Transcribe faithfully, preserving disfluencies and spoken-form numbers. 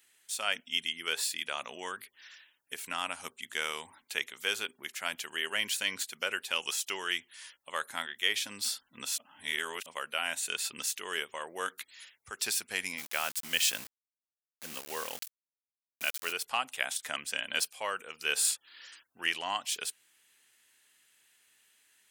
site, e d u s c dot org. If not, I hope you go take a visit. We've tried to rearrange things to better tell the story of our congregations and the heroes of our diocese and the story of our work participating in God's mission in the world. And that's where this podcast comes in as part of this relaunch, as